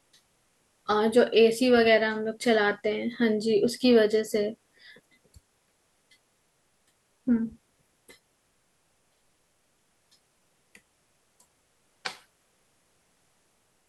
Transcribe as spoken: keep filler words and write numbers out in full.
आ, जो एसी वगैरह हम लोग चलाते हैं, हाँ जी, उसकी वजह से। हम्म।